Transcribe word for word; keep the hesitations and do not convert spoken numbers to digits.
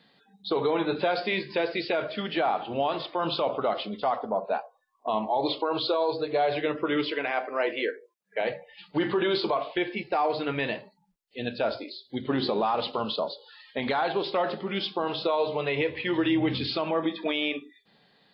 So going to the testes, the testes have two jobs. One, sperm cell production. We talked about that. Um, all the sperm cells that guys are going to produce are going to happen right here. Okay? We produce about fifty thousand a minute in the testes. We produce a lot of sperm cells. And guys will start to produce sperm cells when they hit puberty, which is somewhere between